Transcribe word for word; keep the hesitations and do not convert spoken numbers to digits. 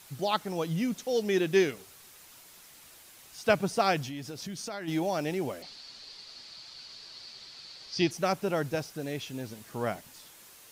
blocking what you told me to do. Step aside, Jesus. Whose side are you on anyway? See, it's not that our destination isn't correct.